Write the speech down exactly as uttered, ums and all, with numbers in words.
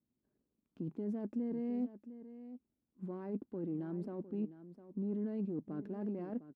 कितें जातलें रे? वायट परिणाम जावपी निर्णय घेवपाक लागल्यार